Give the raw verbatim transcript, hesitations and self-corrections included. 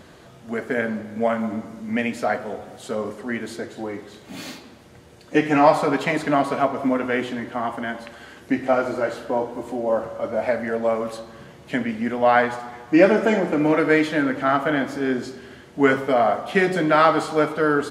within one mini cycle, so three to six weeks. It can also, the chains can also help with motivation and confidence because, as I spoke before, of the heavier loads can be utilized. The other thing with the motivation and the confidence is with uh, kids and novice lifters,